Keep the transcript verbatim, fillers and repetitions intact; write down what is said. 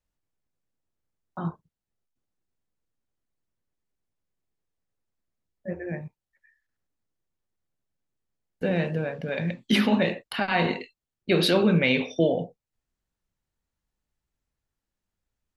啊，对对对对对，因为太有时候会没货。